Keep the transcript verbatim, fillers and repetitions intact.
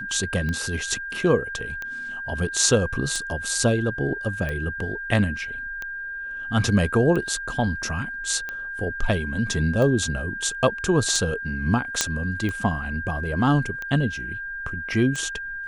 against the security of its surplus of saleable available energy, and to make all its contracts for payment in those notes up to a certain maximum defined by the amount of energy produced